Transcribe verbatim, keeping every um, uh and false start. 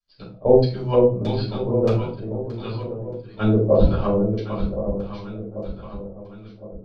aufgeworfen, aufgeworfen, angebracht haben, angebracht haben, angebracht haben.